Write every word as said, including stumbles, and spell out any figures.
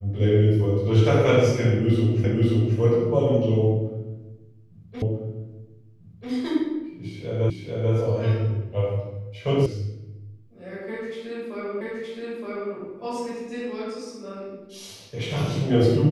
Playmates wollte. Weil ich dachte halt, das ist keine Lösung, keine Lösung. Ich wollte immer einen Joe. Ich ändere ich ändere es auch nicht Ja. mit Kraft. Ich konnte es. Ja, kann ich verstehen, vor allem, kann ich verstehen, vor allem, wenn du ausgerechnet den wolltest und dann. Ich dachte, ich bin ganz klug.